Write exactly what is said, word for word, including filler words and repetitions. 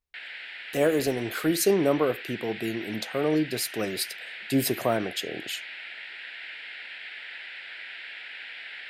There is an increasing number of people being internally displaced due to climate change.